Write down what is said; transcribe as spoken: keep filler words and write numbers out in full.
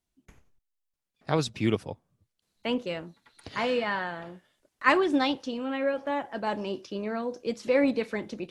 That was beautiful. Thank you. I uh, I was nineteen when I wrote that, about an eighteen-year-old. It's very different to be